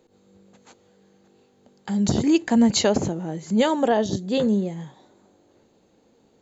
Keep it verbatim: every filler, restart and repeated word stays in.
анжелика начесова с днем рождения